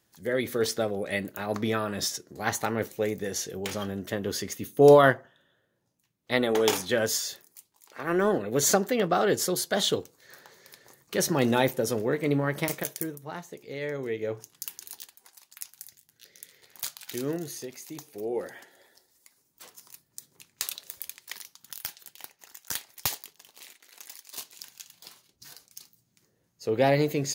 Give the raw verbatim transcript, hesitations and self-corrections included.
very first level, and I'll be honest, last time I played this, it was on Nintendo sixty-four, and it was just, I don't know, it was something about it so special. Guess my knife doesn't work anymore. I can't cut through the plastic. There we go. Doom sixty-four. So, got anything